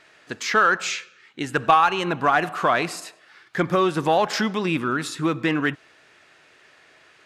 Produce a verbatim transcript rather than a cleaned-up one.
The church is the body and the bride of Christ, composed of all true believers who have been redeemed